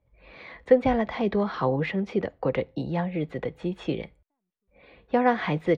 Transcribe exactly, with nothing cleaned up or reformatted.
增加了太多毫无生气的过着一样日子的机器人。要让孩子